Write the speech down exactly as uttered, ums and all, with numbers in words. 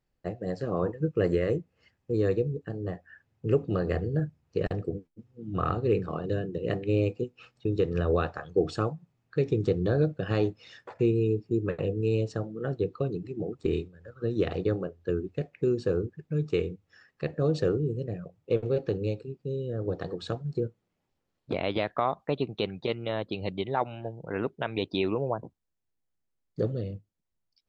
Tải mạng xã hội nó rất là dễ. Bây giờ giống như anh nè, lúc mà rảnh á, thì anh cũng mở cái điện thoại lên để anh nghe cái chương trình là Quà Tặng Cuộc Sống. Cái chương trình đó rất là hay. Khi khi mà em nghe xong nó sẽ có những cái mẫu chuyện mà nó có thể dạy cho mình từ cách cư xử, cách nói chuyện, cách đối xử như thế nào. Em có từng nghe cái cái Quà Tặng Cuộc Sống chưa? Dạ dạ có cái chương trình trên ờ, truyền hình Vĩnh Long là lúc năm giờ chiều đúng không anh? Đúng rồi em.